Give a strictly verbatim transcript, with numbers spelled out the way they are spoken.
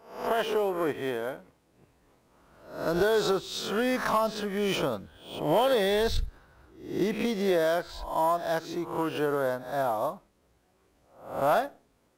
pressure over here, and there's a three contribution. One is E P dx on x equals zero and L, right?